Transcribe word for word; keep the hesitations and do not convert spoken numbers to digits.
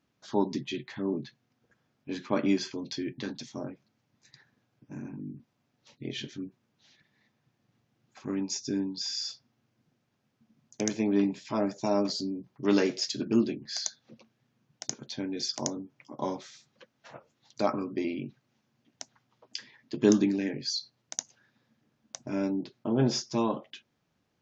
four digit code, which is quite useful to identify um, each of them. For instance, everything within five thousand relates to the buildings. If I turn this on or off, that will be the building layers. And I'm going to start